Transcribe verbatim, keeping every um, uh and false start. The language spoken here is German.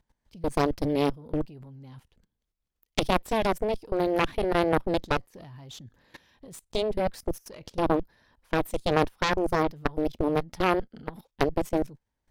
Die gesamte nähere Umgebung nervt. Ich erzähle das nicht, um im Nachhinein noch Mitleid zu erheischen. Es dient höchstens zur Erklärung, falls sich jemand fragen sollte, warum ich momentan noch ein bisschen so